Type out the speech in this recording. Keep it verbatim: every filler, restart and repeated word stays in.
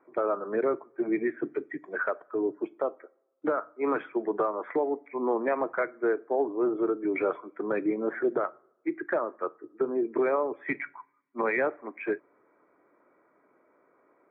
да намира, ако те види с апетитна хапка в устата. Да, имаш свобода на словото, но няма как да я ползваш заради ужасната медийна среда. И така нататък. Да не изброявам всичко. Но е ясно, че